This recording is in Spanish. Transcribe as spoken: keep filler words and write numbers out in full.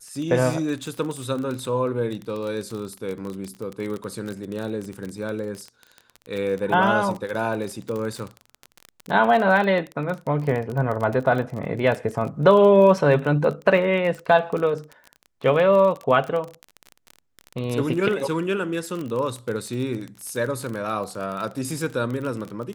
Sí, sí, sí, Pero, de hecho estamos usando el solver y todo eso, este, hemos visto, te digo, ecuaciones lineales, diferenciales, eh, derivadas ah, integrales y todo eso. ah, bueno, dale, entonces supongo que es lo normal de todas las ingenierías, que son dos o de pronto tres cálculos. Yo veo cuatro y Según si yo, quiero. según yo la mía son dos, pero sí, cero se me da, o sea, ¿a ti sí se te dan bien las matemáticas?